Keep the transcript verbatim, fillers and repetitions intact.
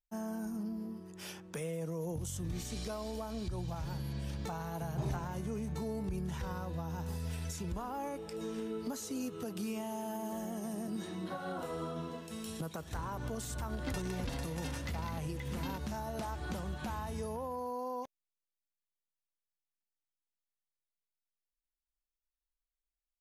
Pero sumisigaw ang gawa para tayo'y guminhawa. Si Mark, masipag yan. Natatapos ang proyekto kahit naka-lockdown tayo.